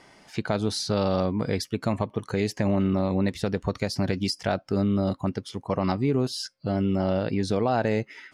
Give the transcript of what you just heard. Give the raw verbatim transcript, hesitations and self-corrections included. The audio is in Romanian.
fi cazul să explicăm faptul că este un, un episod de podcast înregistrat în contextul coronavirus, în izolare,